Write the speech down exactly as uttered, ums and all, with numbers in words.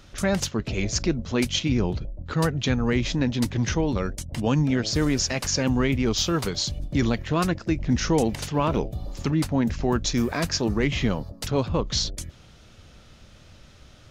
transfer case skid plate shield, current generation engine controller, one year Sirius X M radio service, electronically controlled throttle, three point four two axle ratio, tow hooks.